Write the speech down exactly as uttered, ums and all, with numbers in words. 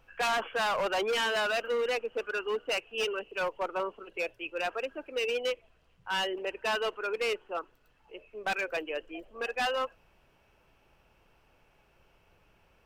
escasa o dañada verdura que se produce aquí en nuestro cordón frutihortícola. Por eso es que me vine al Mercado Progreso, es un barrio Candioti, es un mercado